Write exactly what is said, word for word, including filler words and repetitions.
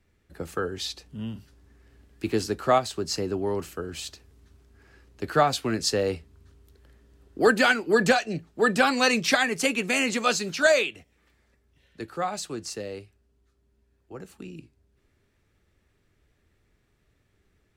first. Mm. Because the cross would say the world first. The cross wouldn't say, we're done, we're done, we're done letting China take advantage of us in trade. The cross would say, what if we